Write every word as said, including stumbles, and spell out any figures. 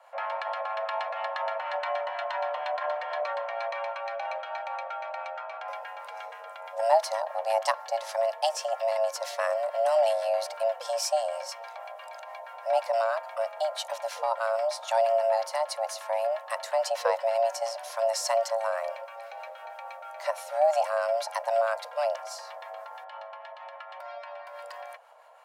The motor will be adapted from an eighty millimeter fan normally used in P Cs. Make a mark on each of the four arms joining the motor to its frame at twenty-five millimeters from the center line. Cut through the arms at the marked points.